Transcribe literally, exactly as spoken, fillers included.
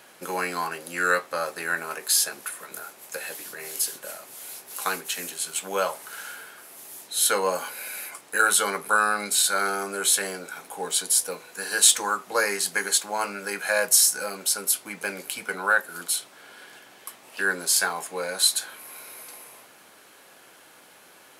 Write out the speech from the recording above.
going on in Europe, uh, they are not exempt from the, the heavy rains and uh, climate changes as well. So uh, Arizona burns, uh, they're saying, of course, it's the, the historic blaze, biggest one they've had um, since we've been keeping records here in the Southwest.